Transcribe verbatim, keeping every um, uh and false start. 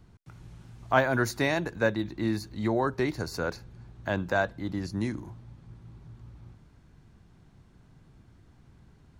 I understand that it is your dataset and that it is new.